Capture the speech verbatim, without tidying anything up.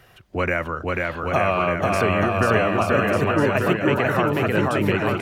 Whatever, whatever, whatever, um, whatever. And so you're very, uh, very, very, very, I think make it hard, make it hard, make it